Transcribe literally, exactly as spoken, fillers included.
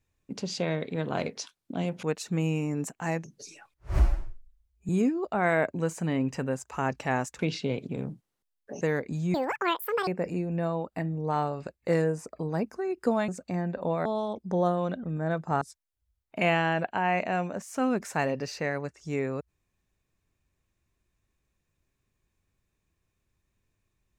to share your light. Which means I you are listening to this podcast. Appreciate you. There you or somebody that you know and love is likely going and or full blown menopause. And I am so excited to share with you